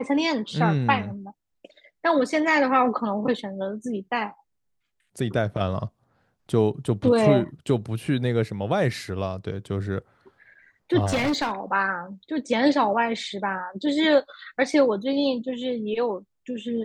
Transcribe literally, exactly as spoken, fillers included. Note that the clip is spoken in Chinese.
餐店吃点饭什么的、嗯、但我现在的话我可能会选择自己带自己带饭了，就就不去就不去那个什么外食了，对，就是就减少吧、啊、就减少外食吧，就是而且我最近就是也有就是